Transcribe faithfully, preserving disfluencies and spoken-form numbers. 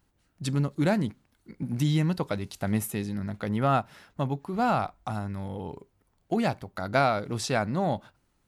自分の裏に ディーエム とかで来たメッセージの中には、まあ、僕はあの親とかがロシアの